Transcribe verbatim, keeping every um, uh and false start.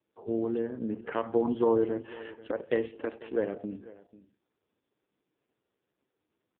Kohle mit Carbonsäure verästert werden.